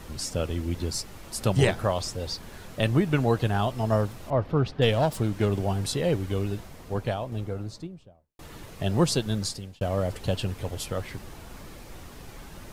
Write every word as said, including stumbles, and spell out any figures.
study. We just stumbled yeah. across this. And we'd been working out, and on our, our first day off, we would go to the Y M C A. We'd go to the work out and then go to the steam shower. And we're sitting in the steam shower after catching a couple structure.